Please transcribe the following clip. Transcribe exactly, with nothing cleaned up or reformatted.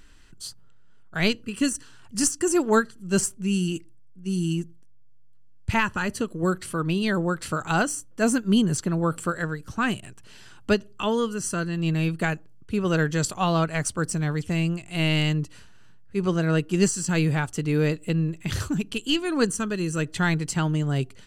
right? Because just because it worked, this the the path I took worked for me or worked for us doesn't mean it's going to work for every client. But all of a sudden, you know, you've got people that are just all out experts in everything, and people that are like, this is how you have to do it. And like, even when somebody's like trying to tell me like,